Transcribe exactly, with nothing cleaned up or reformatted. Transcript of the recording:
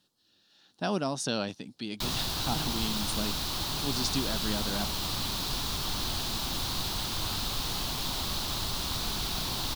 That would also, I think, be a good Halloween's, like, we'll just do every other episode.